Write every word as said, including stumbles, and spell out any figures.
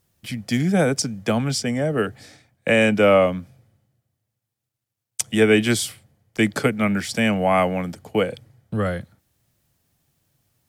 Did you do that? That's the dumbest thing ever. And, um, yeah, they just, they couldn't understand why I wanted to quit. Right.